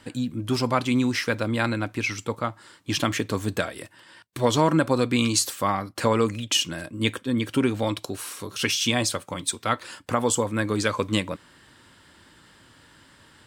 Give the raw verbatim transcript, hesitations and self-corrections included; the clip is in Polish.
i dużo bardziej nieuświadamiane na pierwszy rzut oka, niż nam się to wydaje. Pozorne podobieństwa teologiczne niek- niektórych wątków chrześcijaństwa w końcu, tak? Prawosławnego i zachodniego.